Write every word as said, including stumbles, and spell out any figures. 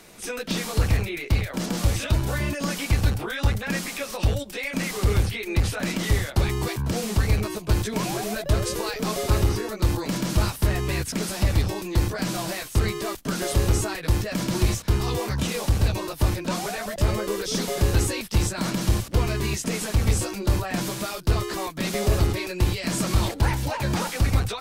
in the chamber like I need it, yeah. Tell Brandon like he gets the grill ignited because the whole damn neighborhood's getting excited, yeah. Quack, quack, boom, ringing nothing but doom. When the ducks fly up, I'm clearing the room. Five fat mans, cause I have you holding your breath. I'll have three duck burgers with a side of death, please. I wanna kill that motherfucking dog, but every time I go to shoot, the safety's on. One of these days I'll give you something to laugh about. Duck hunt, baby, what a pain in the ass. I'm out rap like a crook and leave my duck